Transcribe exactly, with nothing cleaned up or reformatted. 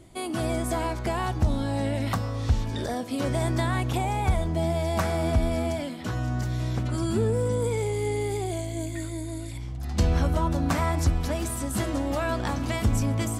Thing is, I've got more love here than I can bear. Ooh. Of all the magic places in the world I've been to, this